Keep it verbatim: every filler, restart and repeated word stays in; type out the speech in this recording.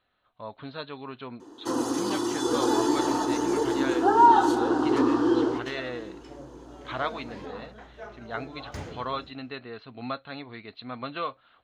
어, 군사적으로 좀 서로 협력해서 뭔가 좀 힘을 발휘하기를 바래, 바라고 있는데 지금 양국이 자꾸 벌어지는 데 대해서 못마땅해 보이겠지만 먼저